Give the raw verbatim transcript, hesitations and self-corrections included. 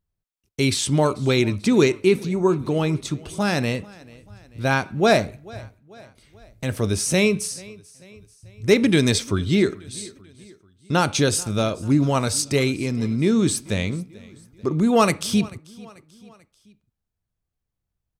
a smart way to do it if you were going to plan it that way. And for the Saints, they've been doing this for years. Not just the we want to stay in the news thing, but we want to keep